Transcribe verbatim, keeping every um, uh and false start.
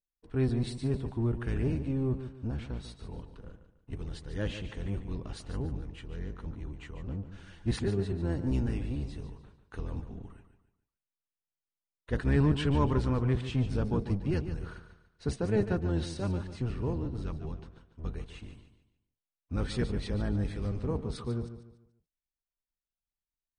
произвести эту кувырколегию наша острота, ибо настоящий Калиф был остроумным человеком и ученым, и, следовательно, ненавидел каламбуры. Как наилучшим образом облегчить заботы бедных, составляет одну из самых тяжелых забот богачей. Но все профессиональные филантропы сходят